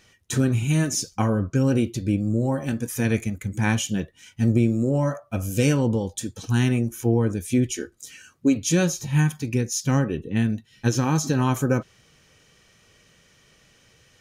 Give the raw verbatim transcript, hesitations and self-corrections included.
to enhance our ability to be more empathetic and compassionate and be more available to planning for the future. We just have to get started. And as Austin offered up,